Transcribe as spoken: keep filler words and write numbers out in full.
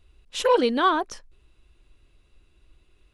Surely not.